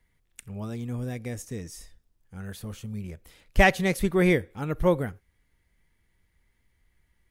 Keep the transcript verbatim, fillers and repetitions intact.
And we'll let you know who that guest is on our social media. Catch you next week. We're here on the program.